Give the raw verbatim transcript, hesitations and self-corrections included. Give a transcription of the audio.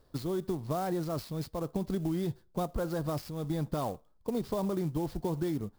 dezoito várias ações para contribuir com a preservação ambiental, como informa Lindolfo Cordeiro,